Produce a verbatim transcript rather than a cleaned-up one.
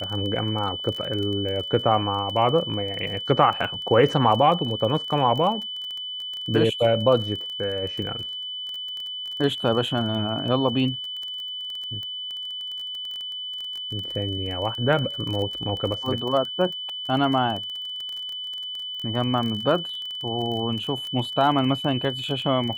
هنجمّع قطع القطع مع بعض ما يعني قطع ح كويسة مع بعض ومتناسقة مع بعض قشطة. ببادجت عشرين ألف. قشطة يا باشا، يلا بينا. ثانية واحدة ب موت موقع بس خد وقتك، أنا معاك. نجمّع من البدري ونشوف مستعمل مثلًا كارت شاشة